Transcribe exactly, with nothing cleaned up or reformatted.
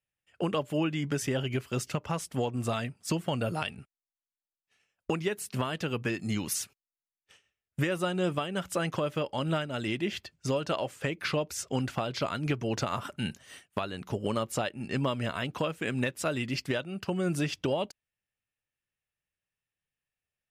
Und obwohl die bisherige Frist verpasst worden sei, so von der Leyen. Und jetzt weitere Bild-News. Wer seine Weihnachtseinkäufe online erledigt, sollte auf Fake-Shops und falsche Angebote achten. Weil in Corona-Zeiten immer mehr Einkäufe im Netz erledigt werden, tummeln sich dort